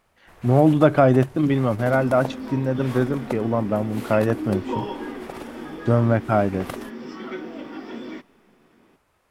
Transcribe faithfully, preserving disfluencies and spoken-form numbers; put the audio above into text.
Ne oldu da kaydettim bilmiyorum. Herhalde açıp dinledim, dedim ki ulan ben bunu kaydetmemişim. Dön ve kaydet.